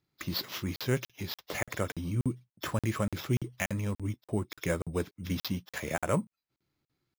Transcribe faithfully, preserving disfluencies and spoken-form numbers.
piece of research is tech dot E U twenty twenty-three Annual Report together with V C Kayato.